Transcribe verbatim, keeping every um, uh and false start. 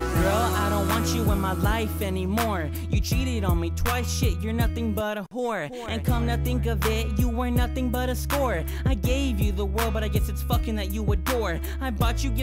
Girl, I don't want you in my life anymore. You cheated on me twice, shit, you're nothing but a whore. And come to think of it, you were nothing but a score. I gave you the world, but I guess it's fucking that you adore. I bought you